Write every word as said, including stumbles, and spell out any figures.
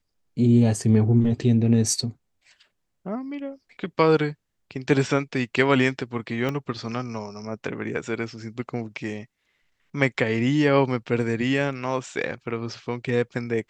Y así me fui metiendo en esto. Ah, mira, qué padre, qué interesante y qué valiente, porque yo en lo personal no, no me atrevería a hacer eso. Siento como que me caería o me perdería, no sé, pero supongo que ya depende de